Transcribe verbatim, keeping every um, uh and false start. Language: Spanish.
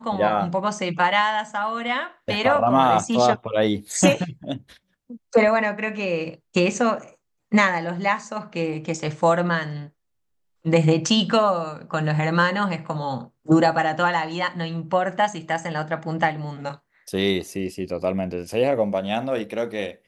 como Mirá, un poco separadas ahora, pero como desparramadas decís yo, todas por ahí. sí, pero bueno, creo que, que eso, nada, los lazos que, que se forman desde chico con los hermanos es como dura para toda la vida, no importa si estás en la otra punta del mundo. Sí, sí, sí, totalmente. Te seguís acompañando y creo que